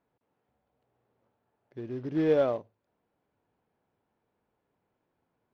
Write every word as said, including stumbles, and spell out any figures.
перегрел